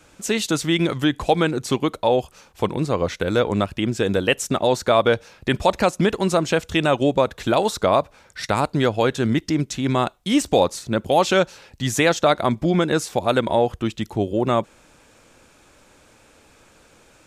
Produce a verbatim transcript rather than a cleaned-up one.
Deswegen willkommen zurück auch von unserer Stelle. Und nachdem es ja in der letzten Ausgabe den Podcast mit unserem Cheftrainer Robert Klaus gab, starten wir heute mit dem Thema E-Sports. Eine Branche, die sehr stark am Boomen ist, vor allem auch durch die Corona-